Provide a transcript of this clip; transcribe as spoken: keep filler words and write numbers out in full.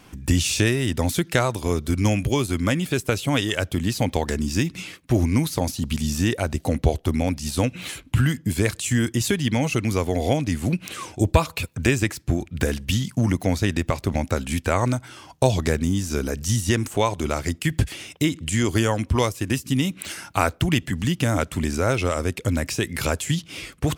déchets. Et dans ce cadre, de nombreuses manifestations et ateliers sont organisés pour nous sensibiliser à des comportements, disons, plus vertueux. Et ce dimanche, nous avons rendez-vous au Parc des Expos d'Albi, où le conseil départemental du Tarn organise la dixième foire de la récup et du réemploi. C'est destiné à tous les publics, hein, à tous les âges, avec un accès gratuit pour